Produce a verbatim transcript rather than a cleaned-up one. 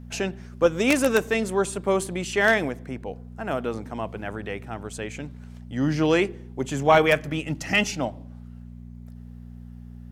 But these are the things we're supposed to be sharing with people. I know it doesn't come up in everyday conversation, usually, which is why we have to be intentional.